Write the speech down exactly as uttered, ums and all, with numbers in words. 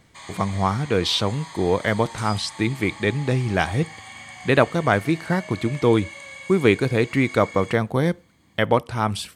Văn hóa đời sống của Epoch Times tiếng Việt đến đây là hết. Để đọc các bài viết khác của chúng tôi, quý vị có thể truy cập vào trang web epoch times